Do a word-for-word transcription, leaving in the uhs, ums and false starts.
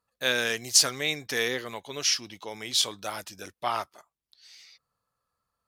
Ehm, inizialmente erano conosciuti come i soldati del Papa.